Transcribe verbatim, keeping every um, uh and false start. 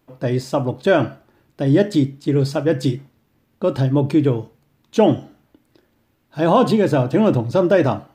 第十六章第一節至到十一節，個題目叫做終。喺開始嘅時候，請我同心低頭，